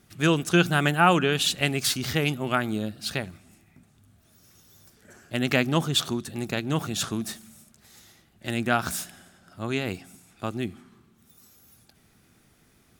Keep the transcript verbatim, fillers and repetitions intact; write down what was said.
Ik wil terug naar mijn ouders en ik zie geen oranje scherm. En ik kijk nog eens goed en ik kijk nog eens goed. En ik dacht, oh jee, wat nu?